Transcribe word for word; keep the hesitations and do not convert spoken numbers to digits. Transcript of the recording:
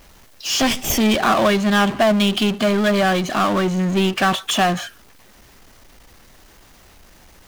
Llety a oedd yn arbennig i deuluoedd a oedd yn ddigartref.